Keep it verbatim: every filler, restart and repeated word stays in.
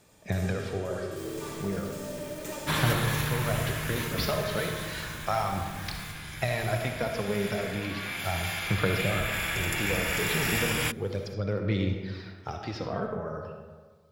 And therefore, we are kind of programmed to create ourselves, right? Um, and I think that's a way that we uh, can praise God and do our creations, even with it, whether it be a piece of art or